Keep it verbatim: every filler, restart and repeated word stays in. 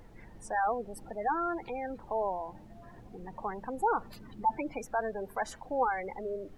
So we just put it on and pull, and the corn comes off. Nothing tastes better than fresh corn. I mean,